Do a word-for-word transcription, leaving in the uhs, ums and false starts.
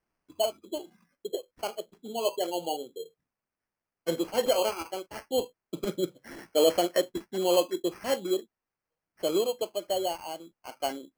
Misal itu itu kan epistemolog yang ngomong itu. Tentu saja orang akan takut. Kalau sang epistemolog itu hadir, seluruh kepercayaan akan